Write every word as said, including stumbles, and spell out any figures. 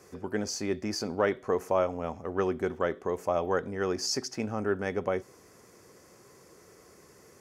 We're going to see a decent write profile, well, a really good write profile. We're at nearly sixteen hundred megabytes.